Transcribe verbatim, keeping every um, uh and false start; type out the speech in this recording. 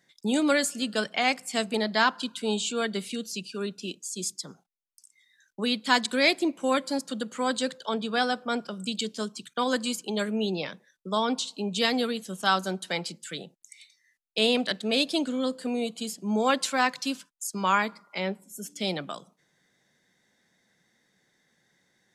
Numerous legal acts have been adopted to ensure the food security system. We attach great importance to the project on development of digital technologies in Armenia, launched in January two thousand twenty-three, aimed at making rural communities more attractive, smart, and sustainable.